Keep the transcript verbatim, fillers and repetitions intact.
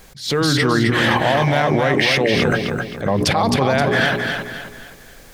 surgery on that right shoulder. And on top of that,